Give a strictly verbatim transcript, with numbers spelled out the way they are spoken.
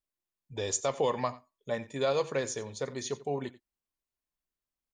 De esta forma, la entidad ofrece un servicio público.